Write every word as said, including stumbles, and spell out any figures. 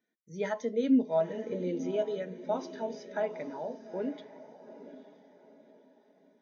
Sie hatte Nebenrollen in den Serien Forsthaus Falkenau und